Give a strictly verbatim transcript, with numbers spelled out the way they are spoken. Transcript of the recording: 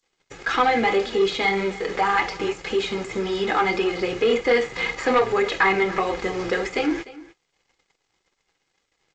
Common medications that these patients need on a day-to-day basis, some of which I'm involved in dosing.